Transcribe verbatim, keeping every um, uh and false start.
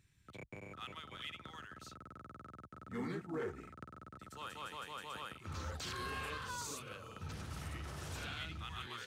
On my way. Waiting orders. Unit ready. Deploy. Deploy. Deploy. Deploy. Deploy. On my way.